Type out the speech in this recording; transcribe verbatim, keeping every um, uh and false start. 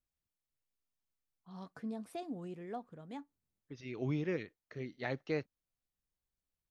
아, 그냥 생 오이를 넣어, 그러면? 그지? 오이를 그 얇게